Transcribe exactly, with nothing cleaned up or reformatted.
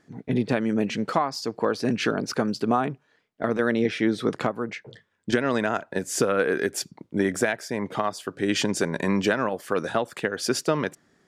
Anytime you mention costs, of course, insurance comes to mind. Are there any issues with coverage? Generally not. It's uh, it's the exact same cost for patients and in general for the healthcare system. It's